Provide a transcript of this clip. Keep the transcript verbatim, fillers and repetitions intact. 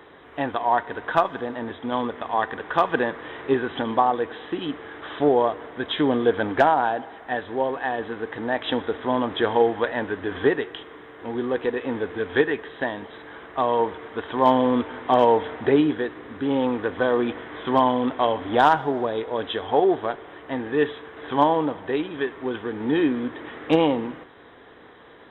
and the Ark of the Covenant, and it's known that the Ark of the Covenant is a symbolic seat for the true and living God, as well as is a connection with the throne of Jehovah and the Davidic. When we look at it in the Davidic sense of the throne of David being the very throne of Yahweh or Jehovah, and this throne of David was renewed in